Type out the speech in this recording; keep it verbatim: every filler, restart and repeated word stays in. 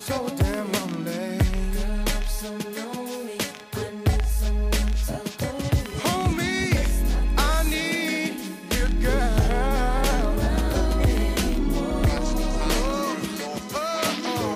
So damn lonely. Girl, I'm so lonely. I need someone to hold me. Hold me. I need you, girl.